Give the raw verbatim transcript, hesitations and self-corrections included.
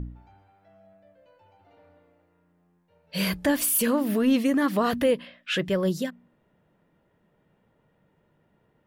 «Это все вы виноваты!» — шипела я.